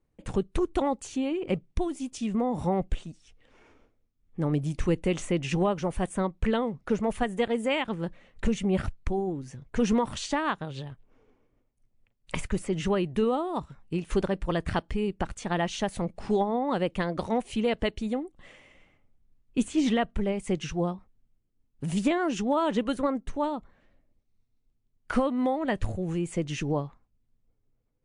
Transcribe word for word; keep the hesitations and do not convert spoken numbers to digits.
être tout entier est positivement rempli. Non mais dites où est-elle cette joie que j'en fasse un plein, que je m'en fasse des réserves, que je m'y repose, que je m'en recharge? Est-ce que cette joie est dehors et il faudrait pour l'attraper partir à la chasse en courant avec un grand filet à papillons? Et si je l'appelais cette joie? Viens joie, j'ai besoin de toi. Comment la trouver cette joie?